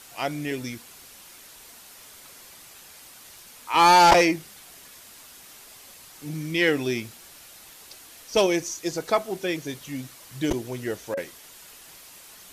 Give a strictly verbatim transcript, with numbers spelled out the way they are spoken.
I nearly... I nearly... So it's it's a couple things that you do when you're afraid.